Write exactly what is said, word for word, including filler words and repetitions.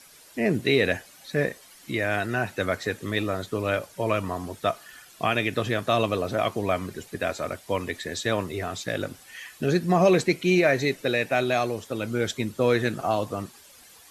En tiedä. Se jää nähtäväksi, että millainen se tulee olemaan, mutta ainakin tosiaan talvella se akulämmitys pitää saada kondikseen. Se on ihan selvä. No sitten mahdollisesti Kia esittelee tälle alustalle myöskin toisen auton,